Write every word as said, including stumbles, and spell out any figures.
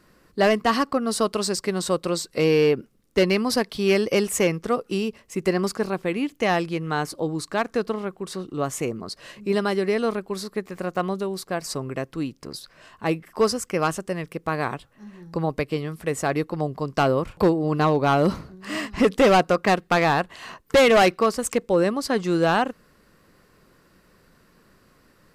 La ventaja con nosotros es que nosotros eh, tenemos aquí el, el centro y si tenemos que referirte a alguien más o buscarte otros recursos, lo hacemos. Y la mayoría de los recursos que te tratamos de buscar son gratuitos. Hay cosas que vas a tener que pagar, uh-huh. como pequeño empresario, como un contador, como un abogado, uh-huh. te va a tocar pagar, pero hay cosas que podemos ayudar